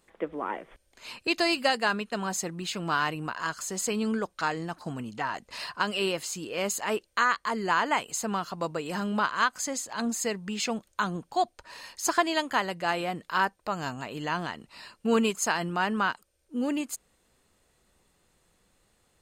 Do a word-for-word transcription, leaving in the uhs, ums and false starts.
active lives. Ito ay gagamit ng mga serbisyong maaaring ma-access sa inyong lokal na komunidad. Ang A F C S ay aalalay sa mga kababaihang ma-access ang serbisyong angkop sa kanilang kalagayan at pangangailangan. Ngunit saan man ma- ngunit